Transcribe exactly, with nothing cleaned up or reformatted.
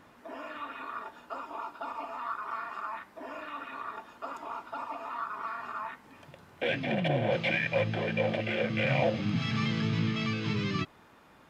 And you know what I'm doing over there now.